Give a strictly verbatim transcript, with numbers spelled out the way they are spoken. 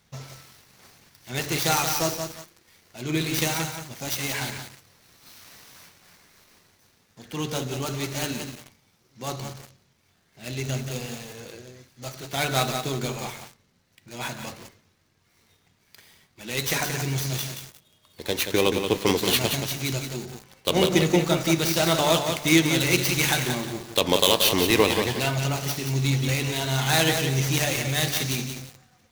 عملت اشاعه الصدر، قالوا لي الاشاعه ما فيهاش اي حاجه. قلت له طب الواد بيتقلب بطن، قال لي طب دكتور تعالى على دكتور جراح جراحه بطن. ما لقيتش حد في المستشفى، ما كانش في ولا دكتور في المستشفى؟ ما كانش في دكتور. طب ممكن يكون كان في، بس انا دورت كتير ما لقيتش في حد موجود. طب ما طلعتش المدير ولا حاجه؟ لا ما طلعتش للمدير، لان انا عارف ان فيها اهمال شديد.